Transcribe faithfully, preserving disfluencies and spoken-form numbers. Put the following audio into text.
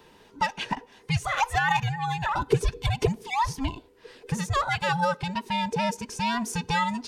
But besides that, I didn't really know, because it kind of confused me. Because it's not like I walk into Fantastic Sam, sit down in the